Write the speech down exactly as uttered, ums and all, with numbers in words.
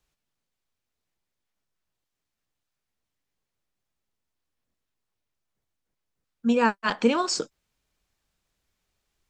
Mira, tenemos